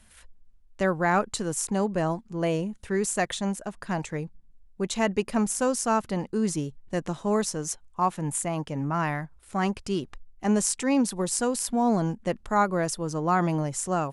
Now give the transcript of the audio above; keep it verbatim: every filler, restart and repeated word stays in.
Their route to the snow belt lay through sections of country which had become so soft and oozy that the horses often sank in mire, flank deep, and the streams were so swollen that progress was alarmingly slow.